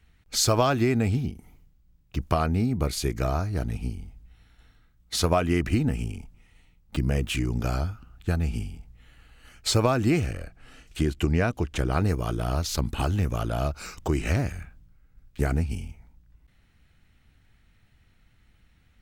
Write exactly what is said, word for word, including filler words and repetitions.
सवाल ये नहीं कि पानी बरसेगा या नहीं, सवाल ये भी नहीं कि मैं जीऊंगा या नहीं। सवाल ये है कि इस दुनिया को चलाने वाला, संभालने वाला कोई है या नहीं।